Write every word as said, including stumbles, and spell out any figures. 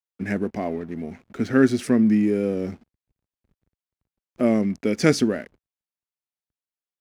have her power anymore because hers is from the uh, um the Tesseract.